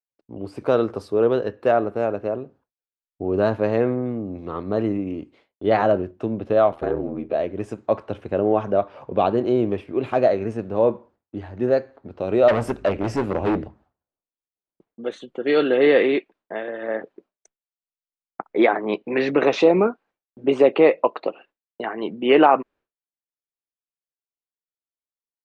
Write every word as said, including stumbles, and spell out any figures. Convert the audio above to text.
الموسيقى التصويرية بدأت تعلى تعلى تعلى، وده فاهم عمال ي- يعلى بالتون بتاعه فاهم، وبيبقى اجريسيف اكتر في كلامه واحده واحدة. وبعدين ايه، مش بيقول حاجه اجريسيف، ده هو بيهددك بطريقه بس اجريسيف رهيبه. بس الطريقة اللي هي ايه، آه يعني مش بغشامة، بذكاء اكتر، يعني بيلعب